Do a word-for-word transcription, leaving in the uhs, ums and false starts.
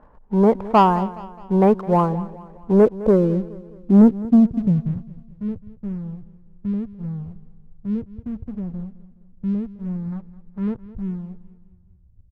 knit five, make one, knit three, knit two together, knit five, make one, knit two together, knit one, knit two.